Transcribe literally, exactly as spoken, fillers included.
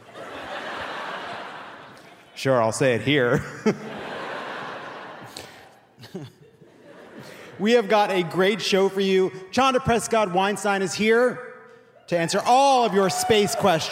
Sure, I'll say it here. We have got a great show for you. Chanda Prescott Weinstein is here to answer all of your space questions.